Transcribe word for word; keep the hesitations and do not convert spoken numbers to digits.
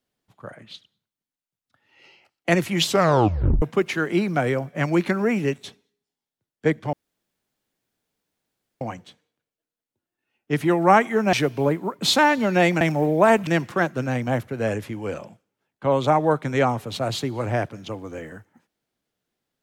of Christ. And if you so, put your email, and we can read it. Big point. If you'll write your name, sign your name, and we'll add and imprint the name after that, if you will. Because I work in the office, I see what happens over there.